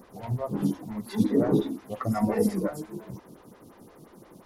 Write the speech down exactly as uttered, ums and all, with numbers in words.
bagomba kumukingira bakanamurinda